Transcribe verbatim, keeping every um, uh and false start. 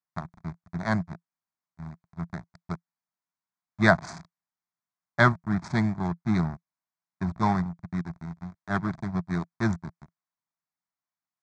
And yes, every single deal is going to be the D B. Every single deal is the D B.